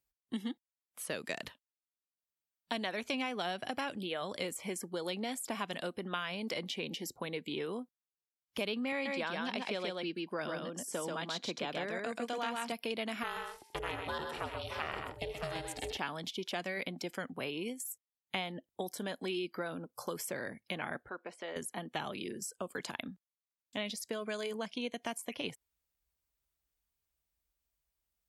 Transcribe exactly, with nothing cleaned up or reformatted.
Mm-hmm. So good. Another thing I love about Neil is his willingness to have an open mind and change his point of view. Getting married, married young, young, I feel, I feel like, like we've grown, grown so, so much, much together, together over the last decade and a half. And I love how we have influenced and challenged each other in different ways and ultimately grown closer in our purposes and values over time. And I just feel really lucky that that's the case.